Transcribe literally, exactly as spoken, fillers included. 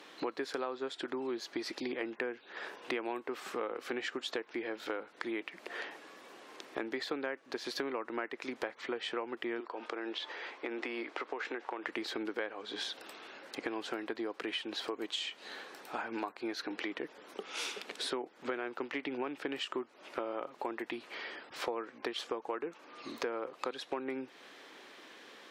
What this allows us to do is basically enter the amount of uh, finished goods that we have uh, created. And based on that, the system will automatically backflush raw material components in the proportionate quantities from the warehouses. You can also enter the operations for which I am marking as completed. So when I'm completing one finished good uh, quantity for this work order, the corresponding